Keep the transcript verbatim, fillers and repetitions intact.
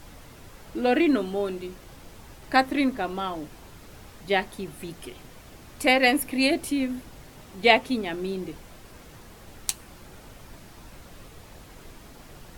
Lauren Omondi, Catherine Kamau, Jackie Vike, Terence Creative, Jackie Nyaminde.